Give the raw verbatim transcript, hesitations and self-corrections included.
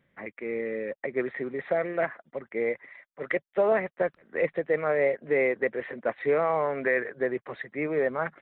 hay que hay que visibilizarlas porque porque todo este, este tema de, de, de presentación, de, de dispositivos y demás,